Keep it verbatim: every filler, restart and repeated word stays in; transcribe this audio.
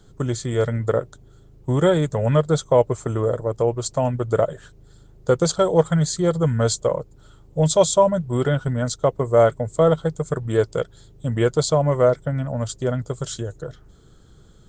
polisieering druk. Boere het honderde skape verloor wat hul bestaan bedreig. Dit is georganiseerde misdaad. Ons sal saam met boere en gemeenskappe werk om veiligheid te verbeter en beter samewerking en ondersteuning te verseker.